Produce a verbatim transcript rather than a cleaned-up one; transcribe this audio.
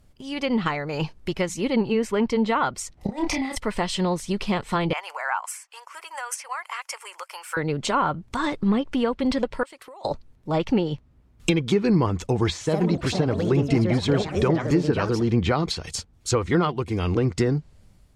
You didn't hire me because you didn't use LinkedIn Jobs. LinkedIn has professionals you can't find anywhere else, including those who aren't actively looking for a new job, but might be open to the perfect role, like me. In a given month, over seventy percent of LinkedIn users don't visit other leading job sites. So if you're not looking on LinkedIn,